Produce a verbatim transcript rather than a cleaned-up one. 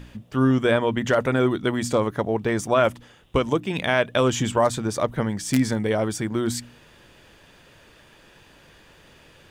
through the M L B draft. I know that we still have a couple of days left, but looking at L S U's roster this upcoming season, they obviously lose